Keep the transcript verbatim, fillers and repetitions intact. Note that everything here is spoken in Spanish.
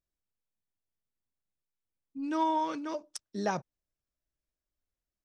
No, no, la